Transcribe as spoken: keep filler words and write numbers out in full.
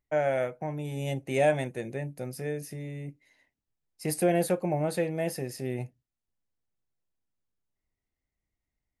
ah, como mi identidad, ¿me entiendes? Entonces sí, sí estuve en eso como unos seis meses, sí.